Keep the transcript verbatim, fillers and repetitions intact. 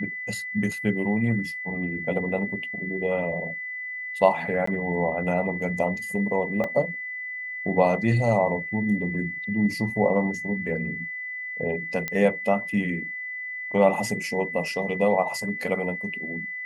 بيخ- بيختبروني بيشوفوا الكلام اللي أنا كنت بقوله ده صح يعني، وأنا أنا بجد عندي خبرة ولا لأ. وبعديها على طول بيبتدوا يشوفوا أنا المفروض يعني آه، الترقية بتاعتي تكون على حسب الشغل بتاع الشهر ده وعلى حسب الكلام اللي أنا كنت بقوله.